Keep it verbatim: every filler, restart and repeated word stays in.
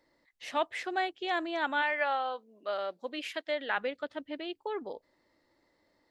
সবসময় কি আমি আমার আ আ ভবিষ্যতের লাভের কথা ভেবেই করব?